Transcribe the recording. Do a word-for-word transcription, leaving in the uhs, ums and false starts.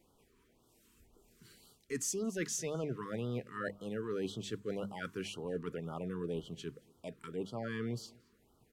it seems like Sam and Ronnie are in a relationship when they're at the shore, but they're not in a relationship at other times.